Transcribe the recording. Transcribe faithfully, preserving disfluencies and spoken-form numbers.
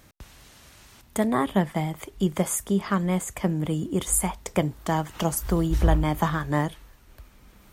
Dyna ryfedd i ddysgu hanes Cymru i'r set gyntaf dros ddwy flynedd a hanner.